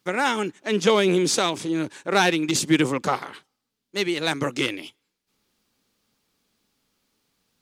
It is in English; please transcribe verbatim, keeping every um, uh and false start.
around enjoying himself, you know, riding this beautiful car. Maybe a Lamborghini.